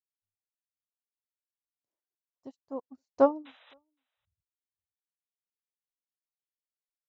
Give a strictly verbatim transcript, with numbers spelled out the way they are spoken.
ты что устала